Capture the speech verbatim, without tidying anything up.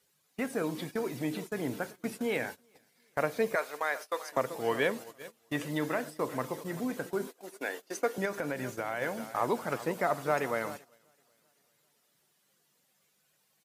Специи лучше всего измельчить самим, так вкуснее. Хорошенько отжимая сок с моркови. Если не убрать сок, морковь не будет такой вкусной. Чеснок мелко нарезаем, а лук хорошенько обжариваем.